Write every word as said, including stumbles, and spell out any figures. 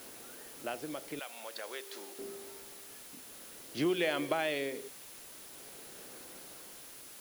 lazima kila mmoja wetu yule ambaye